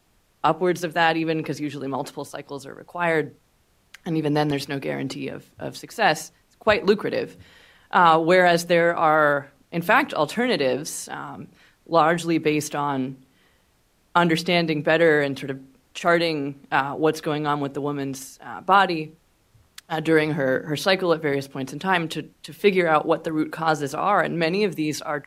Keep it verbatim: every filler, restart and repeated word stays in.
upwards of that even, because usually multiple cycles are required. And even then, there's no guarantee of, of success. It's quite lucrative. Uh, whereas there are, in fact, alternatives, um, largely based on understanding better and sort of charting uh, what's going on with the woman's uh, body uh, during her, her cycle at various points in time to, to figure out what the root causes are. And many of these are